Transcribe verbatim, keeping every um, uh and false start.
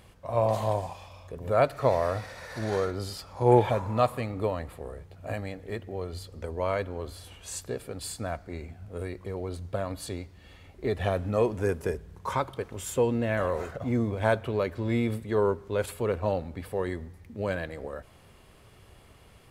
Oh, that car was oh. had nothing going for it. I mean, it was, the ride was stiff and snappy. It was bouncy. It had no, the, the cockpit was so narrow. You had to like leave your left foot at home before you went anywhere.